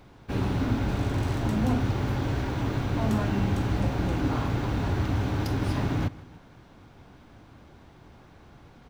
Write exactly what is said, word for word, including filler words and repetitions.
ทั้งหมดประมาณหกหมื่นบาท